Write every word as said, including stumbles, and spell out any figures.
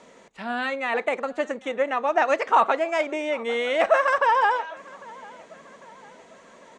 ใช่ไงแล้วแกก็ต้องช่วยฉันคิดด้วยนะว่าแบบเออจะขอเขายังไงดีอย่างนี้